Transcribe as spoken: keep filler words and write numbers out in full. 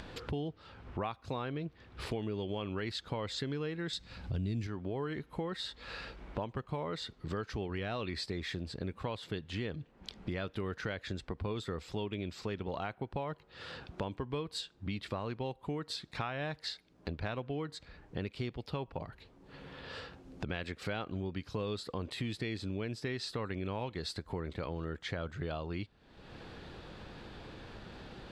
pool, rock climbing, Formula One race car simulators, a Ninja Warrior course, bumper cars, virtual reality stations, and a CrossFit gym. The outdoor attractions proposed are a floating inflatable aqua park, bumper boats, beach volleyball courts, kayaks, and paddleboards, and a cable tow park. The Magic Fountain will be closed on Tuesdays and Wednesdays starting in August, according to owner Chowdhury Ali.